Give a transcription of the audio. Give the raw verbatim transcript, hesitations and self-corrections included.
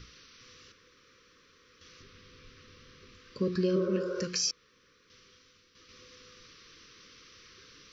Кот Леопольд такси.